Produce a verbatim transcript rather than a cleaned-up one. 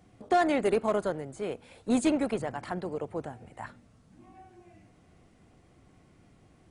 어떠한 일들이 벌어졌는지 이진규 기자가 단독으로 보도합니다.